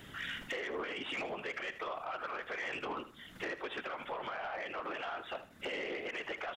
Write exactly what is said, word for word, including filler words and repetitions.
eh, hicimos un decreto al referéndum que después se transforma en ordenanza. Eh, en este caso